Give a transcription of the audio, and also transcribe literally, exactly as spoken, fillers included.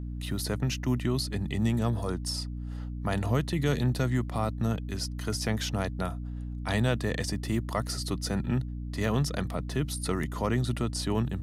Q sieben Studios in Inning am Holz. Mein heutiger Interviewpartner ist Christian Gschneidner, einer der S E T-Praxisdozenten, der uns ein paar Tipps zur Recording-Situation im